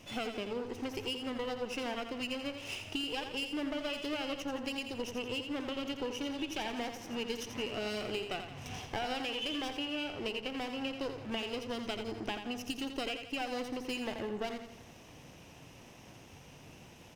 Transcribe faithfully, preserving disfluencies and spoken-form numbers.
Health है, वो इसमें से एक नंबर का क्वेश्चन आ रहा है तो भैया कि यार एक नंबर का तो अगर छोड़ देंगे तो कुछ नहीं, एक नंबर का जो क्वेश्चन है वो भी चार मार्क्स वेटेज लेता है। अगर नेगेटिव मार्किंग है नेगेटिव मार्किंग है तो माइनस वन, दैट मीन्स की जो करेक्ट किया हुआ उसमें से वन